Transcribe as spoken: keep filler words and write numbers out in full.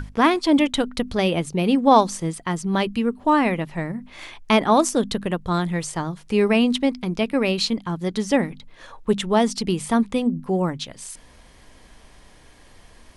Blanche undertook to play as many waltzes as might be required of her, and also took it upon herself the arrangement and decoration of the dessert, which was to be something gorgeous.